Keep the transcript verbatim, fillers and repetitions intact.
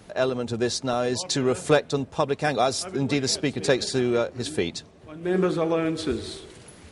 element of this now is to reflect on public anger, as indeed the Speaker takes to uh, his feet. On members' allowances,